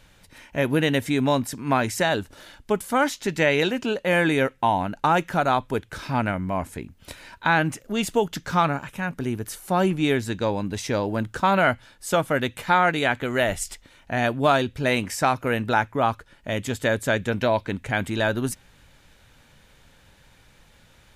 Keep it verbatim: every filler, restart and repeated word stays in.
Uh, within a few months myself. But first today, a little earlier on, I caught up with Conor Murphy. And we spoke to Conor, I can't believe it's five years ago on the show, when Conor suffered a cardiac arrest uh, while playing soccer in Blackrock, uh, just outside Dundalk in County Louth. There was